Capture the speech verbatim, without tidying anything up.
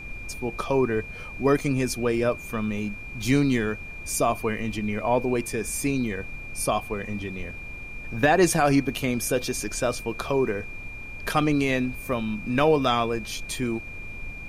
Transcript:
coder working his way up from a junior software engineer all the way to a senior software engineer. That is how he became such a successful coder, coming in from no knowledge to